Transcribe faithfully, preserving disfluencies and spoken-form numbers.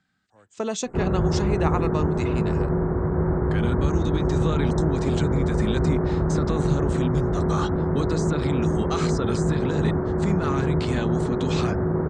فلا شك أنه شهد على البارود حينها. كان البارود بانتظار القوة الجديدة التي ستظهر في المنطقة وتستغله أحسن استغلال في معاركها وفتوحات